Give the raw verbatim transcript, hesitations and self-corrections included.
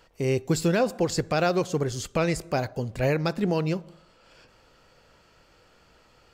Eh, cuestionados por separado sobre sus planes para contraer matrimonio,